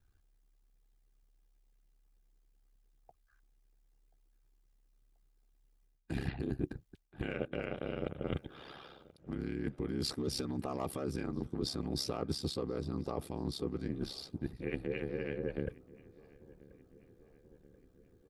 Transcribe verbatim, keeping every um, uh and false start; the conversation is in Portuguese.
E por isso que você não está lá fazendo, porque você não sabe, se soubesse, não estava falando sobre isso.